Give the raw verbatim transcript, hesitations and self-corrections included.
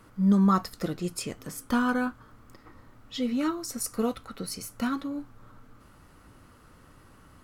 номад в традицията стара, живял с кроткото си стадо